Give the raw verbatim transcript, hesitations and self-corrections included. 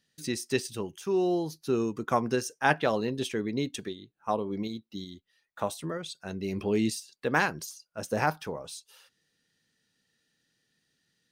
these digital tools to become this agile industry we need to be? How do we meet the customers and the employees' demands as they have to us?